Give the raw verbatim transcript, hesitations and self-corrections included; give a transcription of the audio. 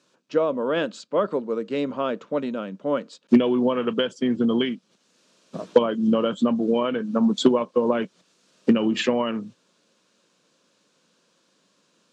Ja Morant sparkled with a game-high twenty-nine points. You know, we're one of the best teams in the league. I feel like, you know, that's number one. And number two, I feel like, you know, we're showing